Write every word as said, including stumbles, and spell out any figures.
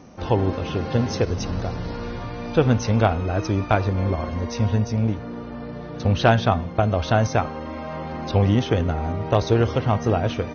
透露的是真切的情感。这份情感来自于白先勇老人的亲身经历，从山上搬到山下，从饮水难到随着河上自来水，